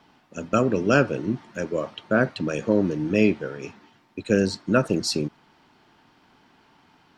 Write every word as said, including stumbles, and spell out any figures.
About eleven, I walked back to my home in Maybury, because nothing seemed